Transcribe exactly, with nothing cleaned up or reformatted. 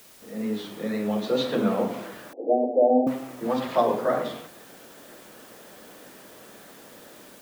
And, he's, and he wants us to know that he wants to follow Christ.